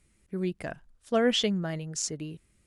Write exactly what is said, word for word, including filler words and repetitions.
Eureka, flourishing mining city.